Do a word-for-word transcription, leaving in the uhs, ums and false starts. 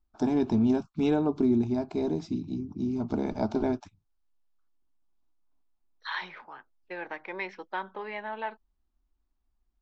Atrévete, mira, mira lo privilegiada que eres y, y, y apre- atrévete. Ay, Juan, de verdad que me hizo tanto bien hablar